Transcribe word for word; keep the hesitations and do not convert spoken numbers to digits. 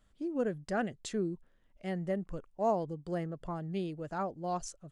He would have done it too, and then put all the blame upon me without loss of